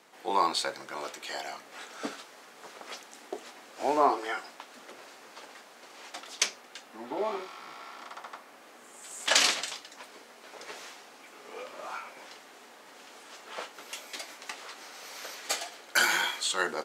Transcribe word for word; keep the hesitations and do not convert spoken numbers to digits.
Hold on a second, I'm gonna let the cat out. Hold on now. Don't go on. Sorry about